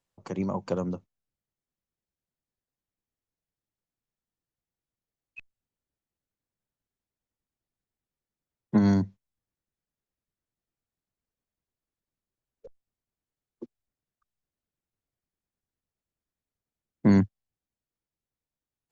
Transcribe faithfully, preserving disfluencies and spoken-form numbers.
كريم او الكلام ده. امم. امم.